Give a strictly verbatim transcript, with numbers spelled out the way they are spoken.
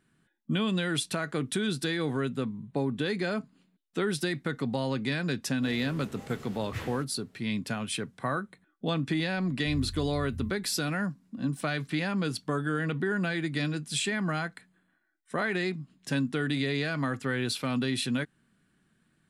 Noon, there's Taco Tuesday over at the Bodega. Thursday, pickleball again at ten a.m. at the pickleball courts at Peaine Township Park. one p.m., games galore at the Big Center. And five p.m., it's burger and a beer night again at the Shamrock. Friday, ten thirty a.m., Arthritis Foundation